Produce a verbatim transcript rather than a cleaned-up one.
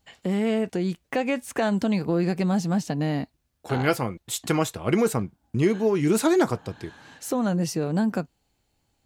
えーといっかげつかんとにかく追いかけ回しましたね。これ皆さん知ってました？有森さん入部を許されなかったっていう。そうなんですよ。なんか